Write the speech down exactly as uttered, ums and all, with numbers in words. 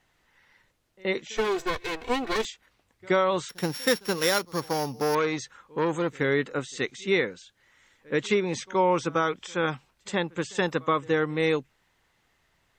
It shows that in English, girls consistently outperform boys over a period of six years, achieving scores about uh, ten percent above their male